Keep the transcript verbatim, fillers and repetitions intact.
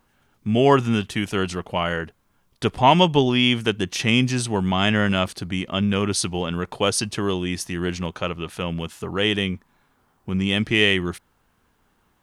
more than the two-thirds required. De Palma believed that the changes were minor enough to be unnoticeable and requested to release the original cut of the film with the rating. When the M P A refused,